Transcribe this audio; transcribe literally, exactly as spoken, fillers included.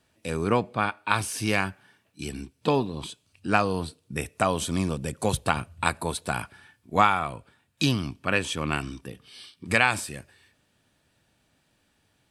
Europa, Asia y en todos lados de Estados Unidos, de costa a costa. ¡Wow! Impresionante. Gracias.